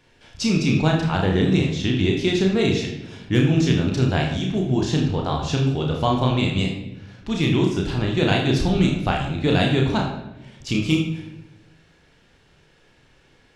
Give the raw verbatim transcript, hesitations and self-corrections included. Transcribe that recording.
静静观察的人脸识别贴身卫士，人工智能正在一步步渗透到生活的方方面面。不仅如此，它们越来越聪明，反应越来越快。请听